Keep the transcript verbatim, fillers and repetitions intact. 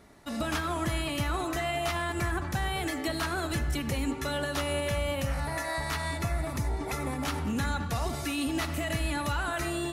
बनाने आउंदे आ ना पैन गलां विच डिंपल वे ना बहुती नखरियां वाली